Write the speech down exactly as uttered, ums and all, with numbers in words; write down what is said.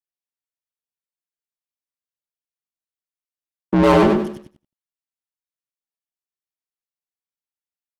Non.